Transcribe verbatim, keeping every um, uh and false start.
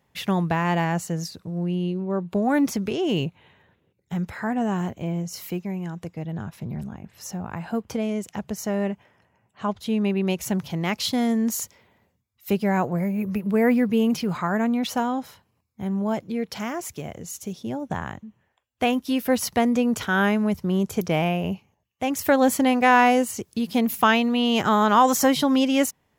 badasses we were born to be. And part of that is figuring out the good enough in your life. So I hope today's episode helped you maybe make some connections, figure out where you where you're being too hard on yourself and what your task is to heal that. Thank you for spending time with me today. Thanks for listening, guys. You can find me on all the social medias